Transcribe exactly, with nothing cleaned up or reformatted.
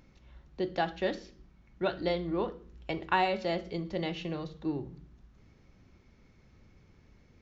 The Duchess Rutland Road and I S S International School